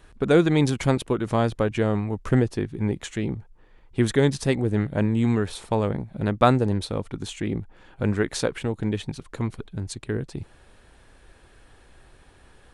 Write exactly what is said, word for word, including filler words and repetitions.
But though the means of transport devised by Joam were primitive in the extreme, he was going to take with him a numerous following and abandon himself to the stream under exceptional conditions of comfort and security.